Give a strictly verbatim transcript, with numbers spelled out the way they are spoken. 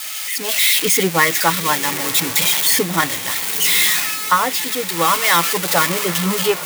इसमें इस रिवायत का हवाला मौजूद है। सुभान अल्लाह। आज की जो दुआ मैं आपको बताने लगी हूँ ये